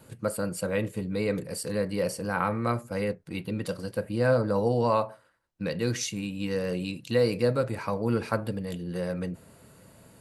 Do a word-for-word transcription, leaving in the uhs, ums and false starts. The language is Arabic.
مثلا سبعين في المية من الأسئلة دي أسئلة عامة، فهي بيتم تغذيتها فيها، ولو هو مقدرش ي- يلاقي إجابة بيحوله لحد من ال من